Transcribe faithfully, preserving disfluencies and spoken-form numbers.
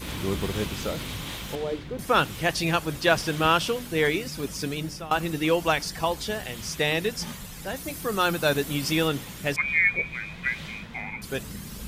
Good, what have I had to say? Always good fun catching up with Justin Marshall. There he is with some insight into the All Blacks culture and standards. Don't think for a moment, though, that New Zealand has... But